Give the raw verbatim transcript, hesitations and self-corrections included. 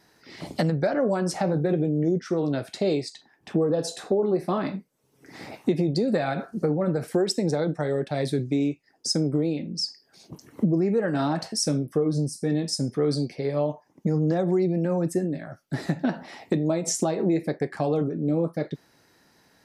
And the better ones have a bit of a neutral enough taste to where that's totally fine. If you do that, but one of the first things I would prioritize would be some greens. Believe it or not, some frozen spinach, some frozen kale, you'll never even know it's in there. It might slightly affect the color, but no effect.